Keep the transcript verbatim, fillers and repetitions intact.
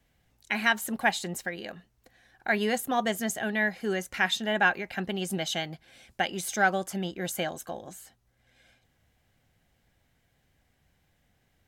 I have some questions for you. Are you a small business owner who is passionate about your company's mission, but you struggle to meet your sales goals?